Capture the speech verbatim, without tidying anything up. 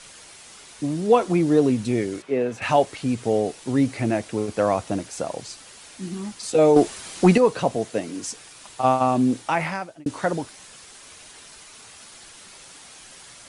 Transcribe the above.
what we really do is help people reconnect with their authentic selves. Mm-hmm. So we do a couple things. Um, I have an incredible